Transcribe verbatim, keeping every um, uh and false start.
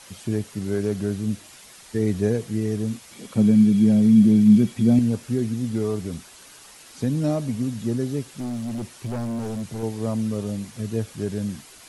Sürekli böyle gözüm şeyde bir yerin kalemde bir ayın gözünde plan yapıyor gibi gördüm. Senin abi gibi gelecekle ilgili planların, programların, hedeflerin,